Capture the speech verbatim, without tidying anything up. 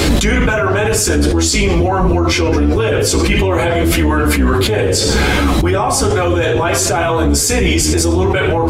Due to better medicines, we're seeing more and more children live, so people are having fewer and fewer kids. We also know that lifestyle in the cities is a little bit more